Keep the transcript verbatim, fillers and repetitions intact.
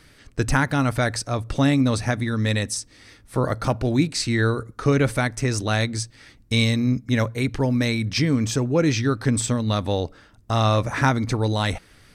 The tack-on effects of playing those heavier minutes for a couple weeks here could affect his legs in, you know, April, May, June. So what is your concern level of having to rely